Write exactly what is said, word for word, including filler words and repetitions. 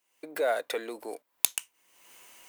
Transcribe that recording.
Igga tollugo